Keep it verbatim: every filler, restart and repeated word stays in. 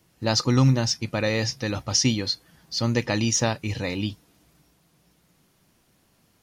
Las columnas y paredes de los pasillos son de caliza israelí.